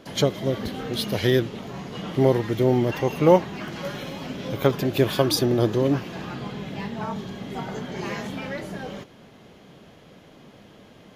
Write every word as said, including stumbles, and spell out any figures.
شوكولات مستحيل تمر بدون ما تاكله. اكلت يمكن خمسة من هدول.